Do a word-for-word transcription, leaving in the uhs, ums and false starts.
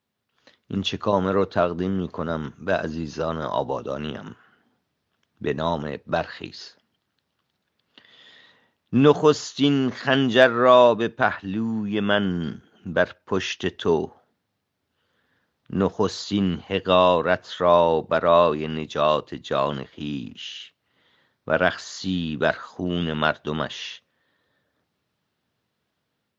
این چکامه را تقدیم می کنم به عزیزان آبادانیم به نام برخیز. نخستین خنجر را به پهلوی من بر پشت تو، نخستین حقارت را برای نجات جان خویش و رقصی بر خون مردمش